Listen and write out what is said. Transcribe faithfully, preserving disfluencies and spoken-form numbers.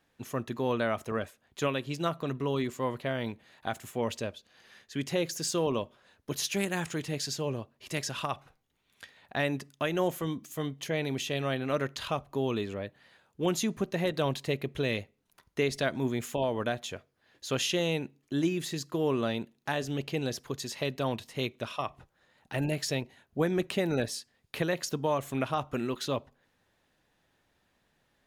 in front of goal there off the ref. Do you know, like, he's not going to blow you for overcarrying after four steps. So he takes the solo, but straight after he takes the solo, he takes a hop. And I know from, from training with Shane Ryan and other top goalies, right, once you put the head down to take a play, they start moving forward at you. So Shane leaves his goal line as McKinless puts his head down to take the hop. And next thing, when McKinless collects the ball from the hop and looks up,